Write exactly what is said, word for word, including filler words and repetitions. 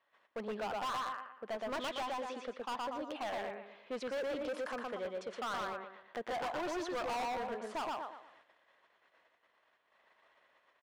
When he got back, with as much dress as he could possibly carry, he was greatly discomfited to find that the horses were all for himself.